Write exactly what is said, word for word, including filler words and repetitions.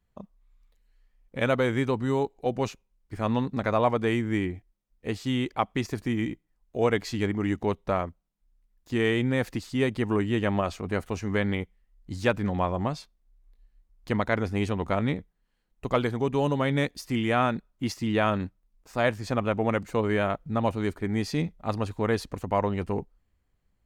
Ένα παιδί το οποίο, όπως πιθανόν να καταλάβατε ήδη, έχει απίστευτη όρεξη για δημιουργικότητα και είναι ευτυχία και ευλογία για μας ότι αυτό συμβαίνει για την ομάδα μας και μακάρι να συνεχίσει να το κάνει. Το καλλιτεχνικό του όνομα είναι Στυλιάν ή Στυλιάν. Θα έρθει σε ένα από τα επόμενα επεισόδια να μας το διευκρινίσει. Ας μας συγχωρέσει προς το παρόν για το